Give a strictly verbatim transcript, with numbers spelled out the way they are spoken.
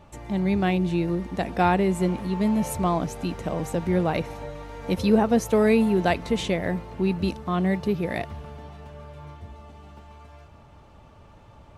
and remind you that God is in even the smallest details of your life. If you have a story you'd like to share, we'd be honored to hear it.